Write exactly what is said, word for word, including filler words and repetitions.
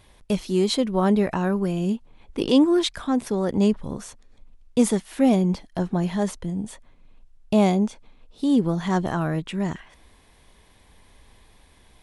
If you should wander our way, the English consul at Naples is a friend of my husband's, and he will have our address.